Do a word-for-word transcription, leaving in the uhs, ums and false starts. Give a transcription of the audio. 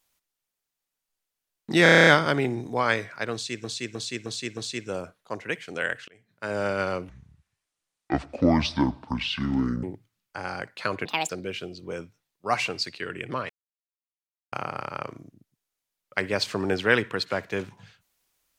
Yeah, I mean, why? I don't see, don't see, don't see, don't see, don't see the contradiction there. Actually, um, of course, they're pursuing uh, counter-terrorist ambitions with Russian security in mind. Um, I guess from an Israeli perspective,